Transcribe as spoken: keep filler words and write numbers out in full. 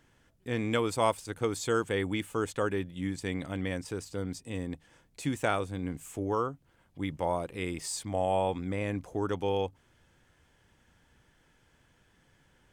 In NOAA's Office of Coast Survey, we first started using unmanned systems in two thousand four. We bought a small man-portable